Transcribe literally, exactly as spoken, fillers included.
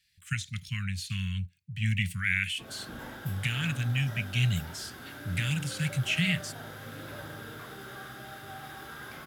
Chris McClarney's song, Beauty for Ashes. God of the new beginnings. God of the second chance.